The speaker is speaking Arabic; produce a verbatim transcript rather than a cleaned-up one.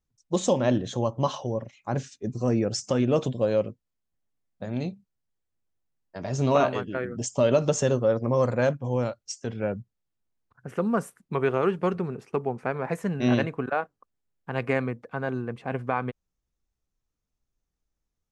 بص هو مقلش، هو اتمحور، عارف، اتغير ستايلاته اتغيرت، فاهمني؟ يعني بحس ان هو فاهمك ال- ايوه. الستايلات بس هي اللي اتغيرت، انما هو الراب هو ستيل راب. بس هم س- ما بيغيروش برضو من اسلوبهم، فاهم؟ بحس ان امم. الاغاني كلها انا جامد، انا اللي مش عارف بعمل